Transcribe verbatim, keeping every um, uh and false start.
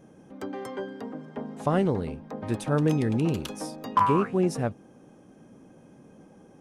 Finally, determine your needs. Gateways have